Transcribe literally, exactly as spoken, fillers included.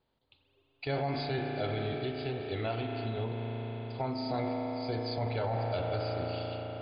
quarante-sept avenue Étienne et Marie Pinault, trente-cinq, sept cent quarante à Pacé